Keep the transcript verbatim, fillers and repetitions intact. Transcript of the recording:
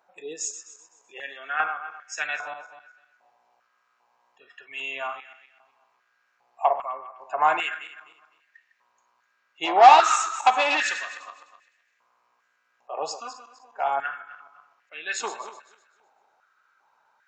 جريس اللي هي اليونان سنة ثلاثمئة وأربعة وثمانين. He was a philosopher. أرسطو كان فيلسوفا.